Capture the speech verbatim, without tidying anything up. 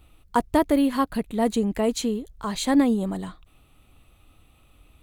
आत्ता तरी हा खटला जिंकायची आशा नाहीये मला.